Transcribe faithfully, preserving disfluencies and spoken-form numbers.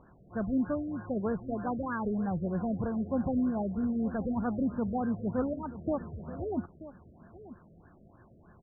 punto it, questo è Gagarin, siete sempre in compagnia di Tatiana Fabrizio, Boris Sollazzo.